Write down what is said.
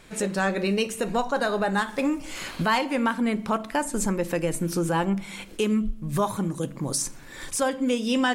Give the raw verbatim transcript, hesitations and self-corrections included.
vierzehn Tage, die nächste Woche darüber nachdenken, weil wir machen den Podcast, das haben wir vergessen zu sagen, im Wochenrhythmus. Sollten wir jemals